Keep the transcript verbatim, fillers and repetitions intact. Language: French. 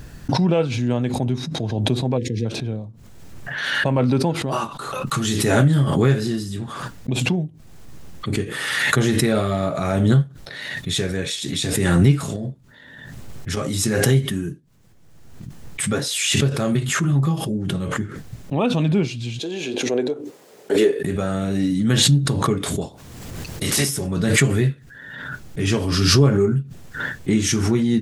Du coup, là, j'ai eu un écran de fou pour genre deux cents balles, tu vois, j'ai acheté euh, pas mal de temps, tu vois. Ah, quand j'étais à Amiens, ouais, vas-y, vas-y, dis-moi. Bah, c'est tout. Ok. Quand j'étais à, à Amiens, j'avais acheté, j'avais un écran, genre, il faisait la taille de. Tu bah, je sais pas, t'as un BenQ là encore ou t'en as plus? Ouais, j'en ai deux, j'ai déjà dit, j'ai toujours les deux. Ok, et ben, imagine t'en colles trois. Et tu sais, c'était en mode incurvé. Et genre, je jouais à LoL, et je voyais